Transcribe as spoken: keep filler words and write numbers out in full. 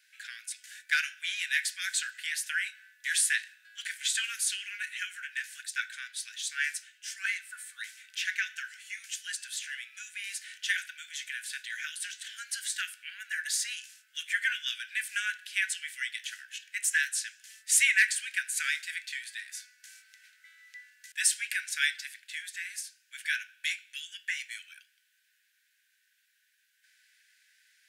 console. Got a Wii, an Xbox, or a P S three? You're set. Look, if you're still not sold on it, head over to netflix.com slash science. Try it for free. Check out their huge list of streaming movies. Check out the movies you can have sent to your house. There's tons of stuff on there to see. Look, you're gonna love it, and if not, cancel before you get charged. It's that simple. See you next week on Scientific Tuesdays. This week on Scientific Tuesdays, we've got a big bowl of baby oil.